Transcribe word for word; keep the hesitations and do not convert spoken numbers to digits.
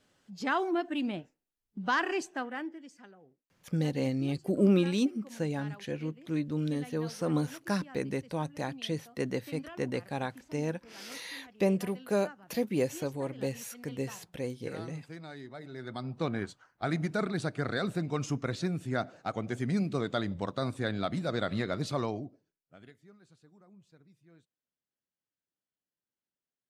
Jaume primer va restaurante de Salou. Smerenie, cu umilință i-am cerut lui Dumnezeu să mă scape de toate aceste defecte de caracter, pentru că trebuie să vorbesc despre ele. Al invitarles a que realcen con su presencia acontecimiento de tal importancia en la vida veraniega de Salou, la dirección les asegura un servicio